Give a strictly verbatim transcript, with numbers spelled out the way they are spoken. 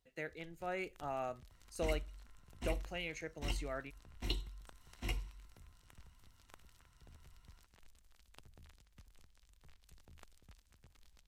their invite. Um, so like, don't plan your trip unless you already.